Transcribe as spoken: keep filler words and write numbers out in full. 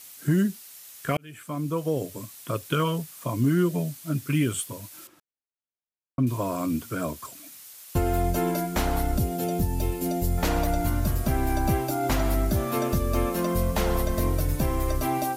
Hu kan ich van der Rohre, dat Dörr van Mürer en Pliester, andere Handwerker.